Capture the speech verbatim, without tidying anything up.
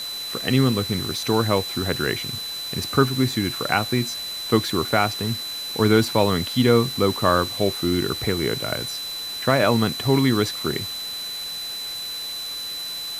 for anyone looking to restore health through hydration, and is perfectly suited for athletes, folks who are fasting, or those following keto, low-carb, whole food, or paleo diets. Try Element totally risk-free.